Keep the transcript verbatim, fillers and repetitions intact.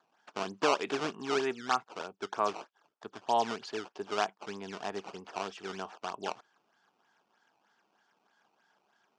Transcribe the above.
And it doesn't really matter because the performances, the directing and the editing tells you enough about what